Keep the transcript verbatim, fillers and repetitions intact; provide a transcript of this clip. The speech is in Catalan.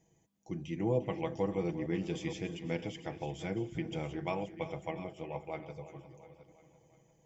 Continua per la corba de nivell de sis-cents metres cap al zero fins a arribar a les plataformes de la planta de formació.